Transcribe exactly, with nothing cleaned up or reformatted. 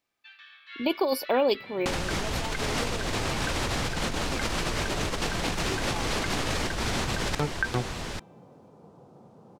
Nichols' early career was as a literary critic.